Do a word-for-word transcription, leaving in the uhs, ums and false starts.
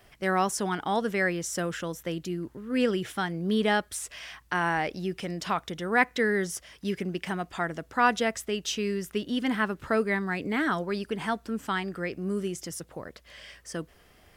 They're also on all the various socials. They do really fun meetups. Uh, you can talk to directors. You can become a part of the projects they choose. They even have a program right now where you can help them find great movies to support. So